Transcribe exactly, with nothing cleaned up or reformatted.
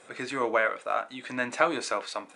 because you're aware of that, you can then tell yourself something.